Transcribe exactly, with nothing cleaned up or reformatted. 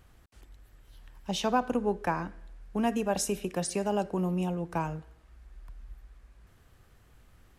Això va provocar una diversificació de l'economia local.